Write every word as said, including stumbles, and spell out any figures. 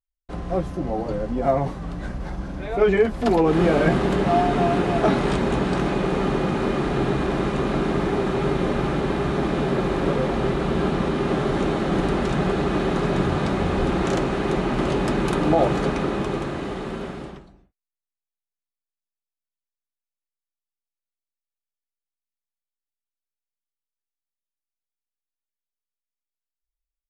我父母嚟咁樣，所以啲父母嗰啲嘢。